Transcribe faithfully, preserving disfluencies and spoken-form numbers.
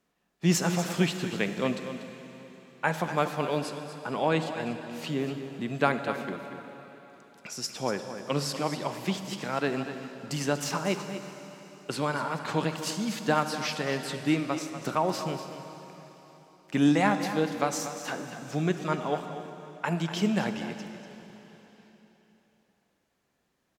wie es einfach Früchte bringt. Und einfach mal von uns an euch einen vielen lieben Dank dafür. Das ist toll. Und es ist, glaube ich, auch wichtig, gerade in dieser Zeit, so eine Art Korrektiv darzustellen zu dem, was draußen gelehrt wird, was, womit man auch an die Kinder geht.